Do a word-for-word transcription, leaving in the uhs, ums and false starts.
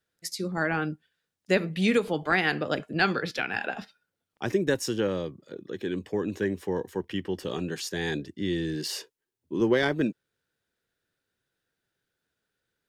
It's too hard on, they have a beautiful brand, but like the numbers don't add up. I think that's such a, like an important thing for, for people to understand is the way I've been